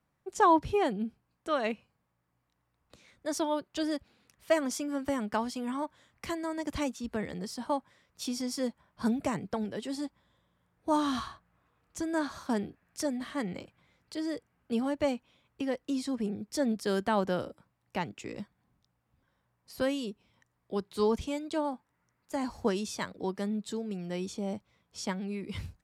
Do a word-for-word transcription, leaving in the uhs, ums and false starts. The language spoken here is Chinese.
照片。对，那时候就是非常兴奋非常高兴，然后看到那个太极本人的时候其实是很感动的，就是哇真的很震撼耶，就是你会被一个艺术品震慑到的感觉。所以我昨天就在回想我跟朱明的一些相遇，